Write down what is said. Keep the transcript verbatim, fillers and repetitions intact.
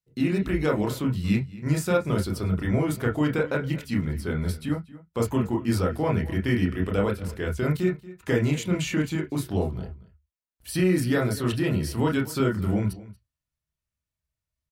или приговор судьи не соотносится напрямую с какой-то объективной ценностью, поскольку и закон, и критерии преподавательской оценки в конечном счете условны. Все изъяны суждений сводятся к двум